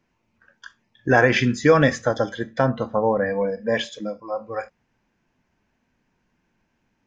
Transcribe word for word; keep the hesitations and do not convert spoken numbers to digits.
La recensione è stata altrettanto favorevole verso la collaborazione.